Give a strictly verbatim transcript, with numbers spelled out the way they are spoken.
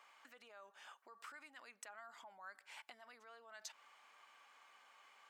video, we're proving that we've done our homework and that we really want to talk